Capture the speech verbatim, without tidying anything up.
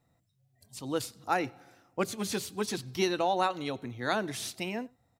So listen, I let's, let's just let's just get it all out in the open here. I understand